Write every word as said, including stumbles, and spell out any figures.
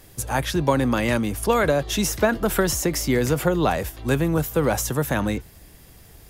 Actually born in Miami, Florida, she spent the first six years of her life living with the rest of her family